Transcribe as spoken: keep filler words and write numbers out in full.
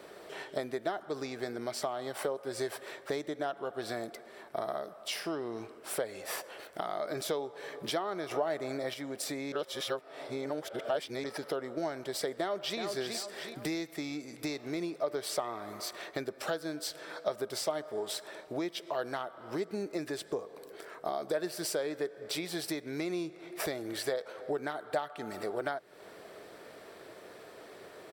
and did not believe in the Messiah felt as if they did not represent uh, true faith. Uh, and so John is writing, as you would see, to thirty-one, to say, now Jesus did the did many other signs in the presence of the disciples, which are not written in this book. Uh, that is to say that Jesus did many things that were not documented, were not